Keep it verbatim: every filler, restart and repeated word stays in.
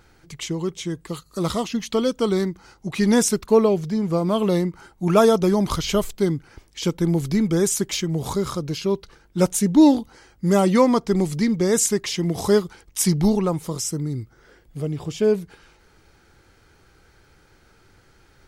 תקשורת שלאחר שהוא השתלט עליהם, הוא כינס את כל העובדים ואמר להם, אולי עד היום חשבתם שאתם עובדים בעסק שמוכר חדשות לציבור, מהיום אתם עובדים בעסק שמוכר ציבור למפרסמים. ואני חושב